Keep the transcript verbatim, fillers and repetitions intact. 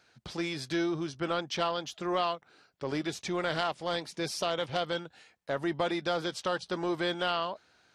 Please Do, who's been unchallenged throughout. The lead is two and a half lengths this side of Heaven. Everybody Does It starts to move in now.